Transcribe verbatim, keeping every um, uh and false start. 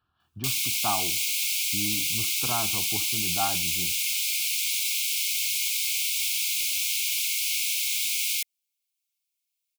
de hospital que nos traz a oportunidade de